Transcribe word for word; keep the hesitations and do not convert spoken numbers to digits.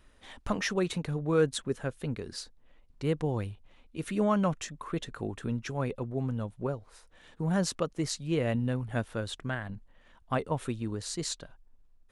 punctuating her words with her fingers. "Dear boy, if you are not too critical to enjoy a woman of wealth, who has but this year known her first man, I offer you a sister."